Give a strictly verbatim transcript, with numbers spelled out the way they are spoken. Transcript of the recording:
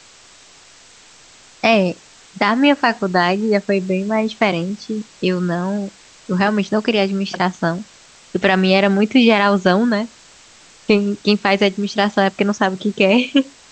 É, da minha faculdade já foi bem mais diferente. Eu não, eu realmente não queria administração. E pra mim era muito geralzão, né? Quem, quem faz administração é porque não sabe o que quer.